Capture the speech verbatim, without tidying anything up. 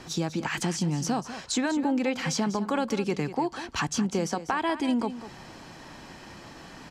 기압이 낮아지면서 주변 공기를 다시 한번 끌어들이게 되고 받침대에서 빨아들인 것